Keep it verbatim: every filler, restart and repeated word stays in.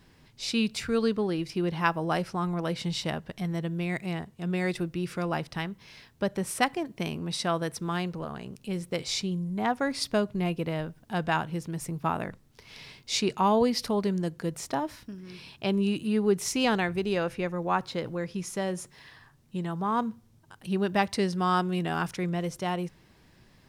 She truly believed he would have a lifelong relationship and that a, mar- a marriage would be for a lifetime. But the second thing, Michelle, that's mind-blowing is that she never spoke negative about his missing father. She always told him the good stuff. Mm-hmm. And you, you would see on our video, if you ever watch it, where he says, you know, Mom, he went back to his mom, you know, after he met his daddy.